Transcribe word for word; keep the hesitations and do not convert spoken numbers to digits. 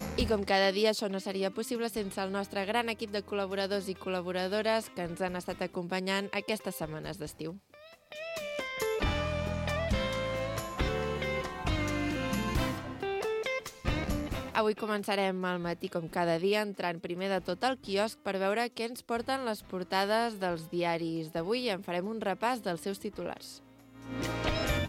I com cada dia això no seria possible sense el nostre gran equip de col·laboradors i col·laboradores que ens han estat acompanyant aquestes setmanes d'estiu. Avui començarem al matí com cada dia entrant primer de tot al quiosc per veure què ens porten les portades dels diaris d'avui i en farem un repàs dels seus titulars.